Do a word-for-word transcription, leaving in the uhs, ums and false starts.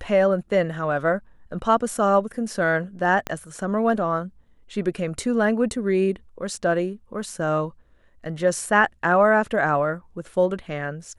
pale and thin, however, and Papa saw with concern that, as the summer went on, she became too languid to read, or study, or sew, and just sat hour after hour, with folded hands,